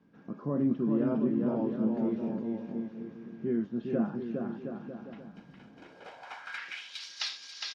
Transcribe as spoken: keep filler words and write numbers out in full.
according to the object ball's location. Here's the shot.